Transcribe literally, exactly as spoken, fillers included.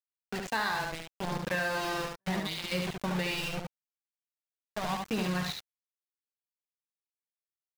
sabe? Compra remédio também. Então, assim, eu acho